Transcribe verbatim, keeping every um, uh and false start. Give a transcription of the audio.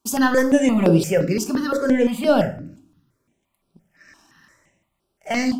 Están hablando de Eurovisión. ¿Queréis que empecemos con Eurovisión? ¿Eh?